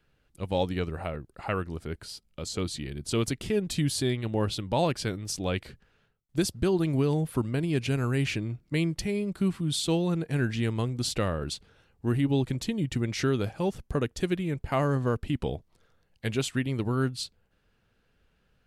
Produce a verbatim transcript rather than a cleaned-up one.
of all the other hier- hieroglyphics associated. So it's akin to saying a more symbolic sentence like, "This building will, for many a generation, maintain Khufu's soul and energy among the stars, where he will continue to ensure the health, productivity, and power of our people." And just reading the words